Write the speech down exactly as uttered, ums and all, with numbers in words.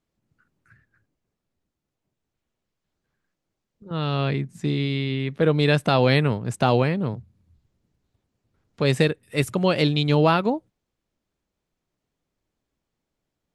Ay, sí, pero mira, está bueno, está bueno. Puede ser, es como el niño vago.